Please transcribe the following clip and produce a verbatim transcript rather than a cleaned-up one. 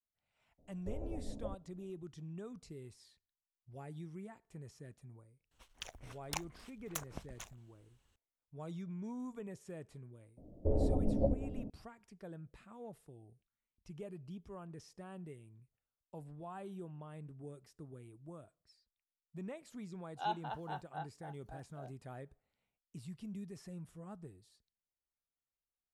And then you start to be able to notice why you react in a certain way, why you're triggered in a certain way, why you move in a certain way. So it's really practical and powerful to get a deeper understanding of why your mind works the way it works. The next reason why it's really important to understand your personality type is you can do the same for others.